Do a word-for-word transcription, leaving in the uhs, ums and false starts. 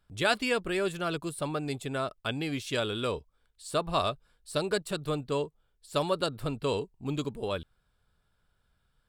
జాతీయ ప్రయోజనాలకు సంబంధించిన అన్ని విషయాలలో సభ సంగచ్ఛధ్వంతో, సంవదధ్వంతో ముందుకు పోవాలి.